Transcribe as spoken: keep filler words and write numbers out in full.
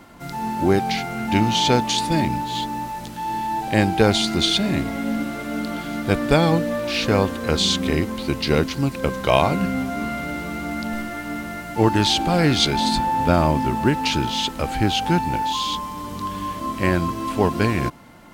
which do such things, and dost the same, that thou shalt escape the judgment of God? Or despisest thou the riches of his goodness and forbearance,